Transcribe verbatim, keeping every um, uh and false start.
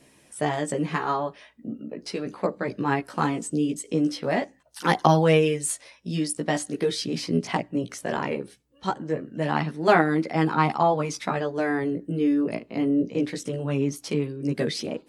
says and how to incorporate my clients' needs into it. I always use the best negotiation techniques that I've that I have learned, and I always try to learn new and interesting ways to negotiate.